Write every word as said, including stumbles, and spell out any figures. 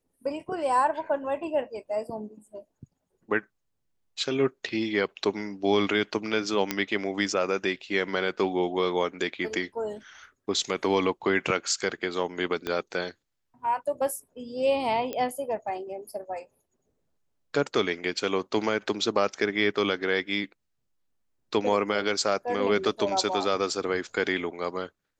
बिल्कुल यार, वो कन्वर्ट ही कर देता है ज़ॉम्बी से। बट चलो ठीक है, अब तुम बोल रहे हो, तुमने जॉम्बी की मूवी ज्यादा देखी है, मैंने तो गोगो गॉन देखी थी। बिल्कुल। उसमें तो वो लोग कोई ड्रग्स करके जॉम्बी बन जाते हैं। हाँ तो बस ये है, ऐसे कर पाएंगे हम सरवाइव। कर तो लेंगे। चलो, तुम्हें तुमसे बात करके ये तो लग रहा है कि तुम और मैं बिल्कुल। अगर साथ में कर हुए लेंगे तो थोड़ा तुमसे तो बहुत। ज्यादा सरवाइव कर ही लूंगा मैं।